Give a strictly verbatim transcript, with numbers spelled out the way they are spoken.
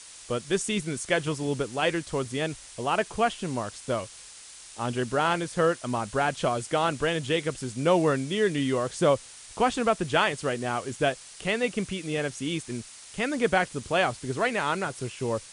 But this season, the schedule's a little bit lighter towards the end. A lot of question marks, though. Andre Brown is hurt. Ahmad Bradshaw is gone. Brandon Jacobs is nowhere near New York. So the question about the Giants right now is that can they compete in the N F C East, and can they get back to the playoffs? Because right now, I'm not so sure.